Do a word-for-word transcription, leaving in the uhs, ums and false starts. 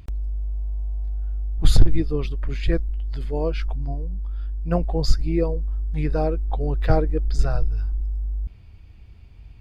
Os servidores do projeto de voz comum não conseguiam lidar com a carga pesada.